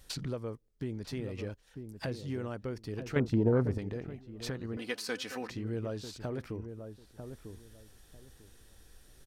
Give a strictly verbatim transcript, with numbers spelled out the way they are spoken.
love of being the teenager, being the as teenager. You and I both did. At twenty, you know everything, don't you? Certainly when you get to thirty or forty, you realise how little.